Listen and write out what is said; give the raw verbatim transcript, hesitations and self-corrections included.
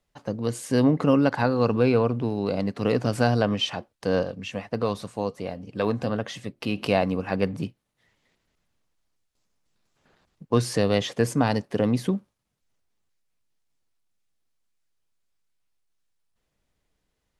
براحتك، بس ممكن اقول لك حاجه غربيه برضو، يعني طريقتها سهله، مش هت مش محتاجه وصفات يعني، لو انت مالكش في الكيك يعني والحاجات دي. بص يا باشا، تسمع عن التيراميسو؟